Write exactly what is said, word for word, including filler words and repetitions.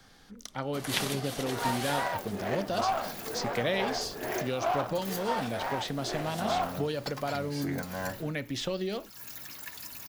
hago episodios de productividad a cuentagotas. Si queréis, yo os propongo en las próximas semanas, voy a preparar un, un episodio